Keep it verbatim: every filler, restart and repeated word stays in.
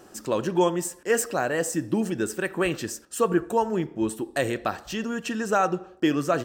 Cláudio Gomes esclarece dúvidas frequentes sobre como o imposto é repartido e utilizado pelos agentes